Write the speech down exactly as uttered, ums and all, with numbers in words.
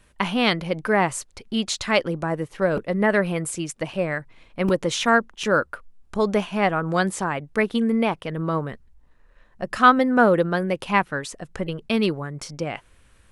A hand had grasped each tightly by the throat, another hand seized the hair, and with a sharp jerk pulled the head on one side, breaking the neck in a moment. A common mode among the Kaffirs of putting anyone to death.